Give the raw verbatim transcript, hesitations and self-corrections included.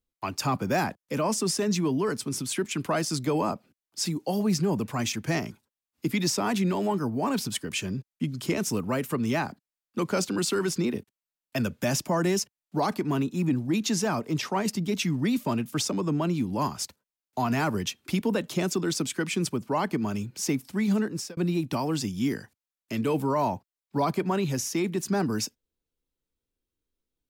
On top of that, it also sends you alerts when subscription prices go up, so you always know the price you're paying. If you decide you no longer want a subscription, you can cancel it right from the app. No customer service needed. And the best part is, Rocket Money even reaches out and tries to get you refunded for some of the money you lost. On average, people that cancel their subscriptions with Rocket Money save three hundred seventy-eight dollars a year. And overall, Rocket Money has saved its members